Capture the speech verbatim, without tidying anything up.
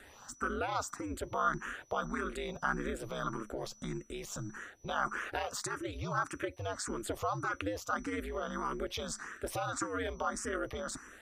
It's The Last Thing to Burn by Will Dean, and it is available, of course, in Eason. Now, uh, Stephanie, you have to pick the next one. So from that list I gave you earlier on, which is The Sanatorium by Sarah Pearse,